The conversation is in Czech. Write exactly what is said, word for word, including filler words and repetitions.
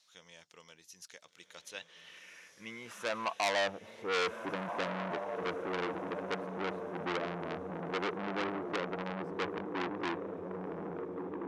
chemie pro medicínské aplikace. Nyní jsem ale studentem doktorského studia